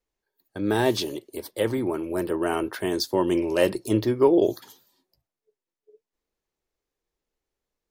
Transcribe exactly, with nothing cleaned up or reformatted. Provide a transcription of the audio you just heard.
Imagine if everyone went around transforming lead into gold.